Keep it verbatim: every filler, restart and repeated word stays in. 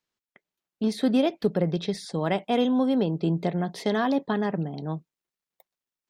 Il suo diretto predecessore era il Movimento Internazionale Panarmeno.